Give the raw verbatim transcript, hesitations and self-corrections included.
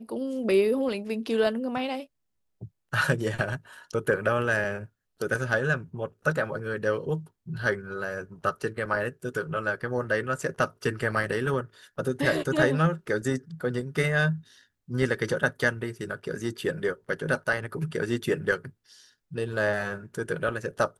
cũng bị huấn luyện viên kêu lên cái máy đấy. Dạ, tôi tưởng đâu là tôi ta thấy là một tất cả mọi người đều úp hình là tập trên cái máy đấy, tôi tưởng đâu là cái môn đấy nó sẽ tập trên cái máy đấy luôn. Và tôi thấy tôi thấy nó kiểu gì có những cái ờ, như là cái chỗ đặt chân đi thì nó kiểu di chuyển được, và chỗ đặt tay nó cũng kiểu di chuyển được, nên là tôi tưởng đâu là sẽ tập